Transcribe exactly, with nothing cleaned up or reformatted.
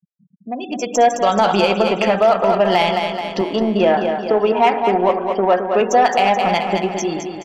Many visitors will not be able to travel overland to India, so we have to work towards greater air connectivity.